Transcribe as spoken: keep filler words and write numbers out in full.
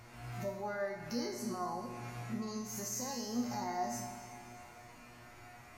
The word gizmo means the same as